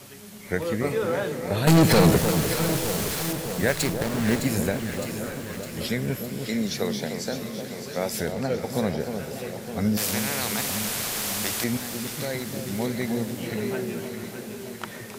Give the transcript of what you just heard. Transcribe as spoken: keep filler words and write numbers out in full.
Rakibi daha iyi tanıdık. Gerçekten netizler. Düşünebiliyorsun. En iyi çalışan insan Galatasaray'dan Okan Hoca. Annesine rağmen beklediğimiz daha iyi. Molde gördük.